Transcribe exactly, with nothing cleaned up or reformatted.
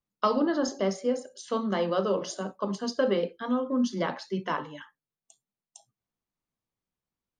Algunes espècies són d'aigua dolça, com s'esdevé en alguns llacs d'Itàlia.